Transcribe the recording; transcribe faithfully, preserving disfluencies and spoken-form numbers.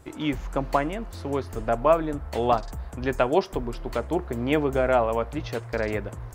И в компонент в свойства добавлен лак, для того, чтобы штукатурка не выгорала, в отличие от короеда.